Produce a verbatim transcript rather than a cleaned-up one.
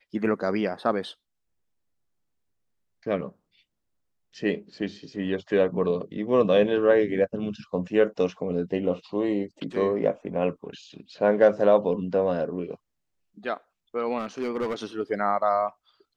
y de lo que había, ¿sabes? Claro. Sí, sí, sí, sí, yo estoy de acuerdo. Y bueno, también es verdad que quería hacer muchos conciertos como el de Taylor Swift y Sí, todo, y al final pues se han cancelado por un tema de ruido. ya. Pero bueno, eso yo creo que se solucionará